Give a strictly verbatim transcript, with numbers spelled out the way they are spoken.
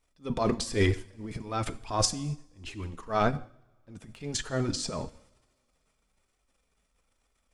to the bottom safe, and we can laugh at Posse and hue and cry, and at the King's Crown itself.